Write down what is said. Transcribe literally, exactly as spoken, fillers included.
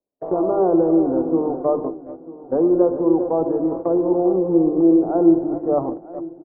كما ليلة القدر ليلة القدر خير من ألف شهر